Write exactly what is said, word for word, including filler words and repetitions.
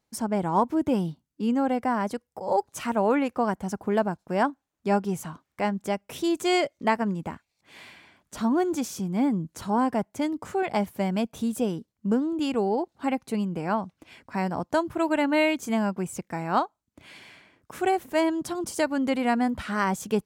섭의 러브데이. 이 노래가 아주 꼭 잘 어울릴 것 같아서 골라봤고요. 여기서 깜짝 퀴즈 나갑니다. 정은지 씨는 저와 같은 쿨 에프엠의 디제이 뭉디로 활약 중인데요. 과연 어떤 프로그램을 진행하고 있을까요? 쿨 에프엠 청취자분들이라면 다 아시겠지만